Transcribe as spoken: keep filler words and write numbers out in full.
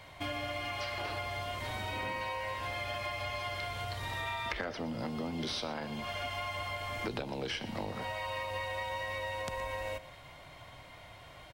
Catherine, I'm going to sign the demolition order.